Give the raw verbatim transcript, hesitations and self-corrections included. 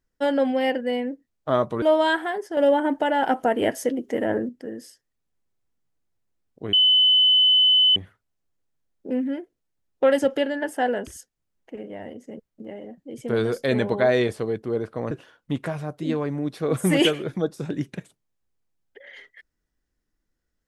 No, no muerden. Ah, por... Lo bajan, solo bajan para aparearse literal. Entonces, Uy, ujú. Por eso pierden las alas. Que ya dicen, ya, ya, entonces hicimos en época todo. de eso, ve, tú eres como, mi casa, tío, hay mucho, Sí, muchas, muchas alitas.